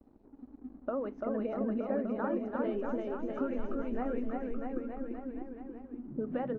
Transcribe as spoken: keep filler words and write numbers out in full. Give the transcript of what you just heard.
Oh, it's gonna be a very nice place. Good, very, very, very, very. We better